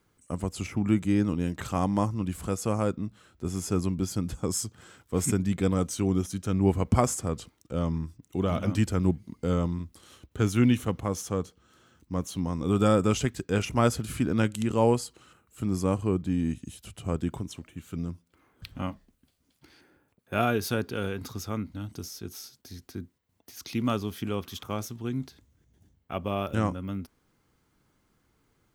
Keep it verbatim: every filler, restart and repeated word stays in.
einfach zur Schule gehen und ihren Kram machen und die Fresse halten. Das ist ja so ein bisschen das, was denn die Generation des Dieter Nuhr verpasst hat. Ähm, oder ja. an Dieter Nuhr ähm, persönlich verpasst hat, mal zu machen. Also da, da steckt, er schmeißt halt viel Energie raus für eine Sache, die ich total dekonstruktiv finde. Ja. Ja, ist halt äh, interessant, ne? Dass jetzt die, die, das Klima so viele auf die Straße bringt. Aber ähm, ja. wenn man